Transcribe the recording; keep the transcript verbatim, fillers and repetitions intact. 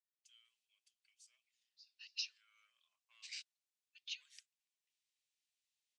ou un truc comme ça. Et, euh, enfin,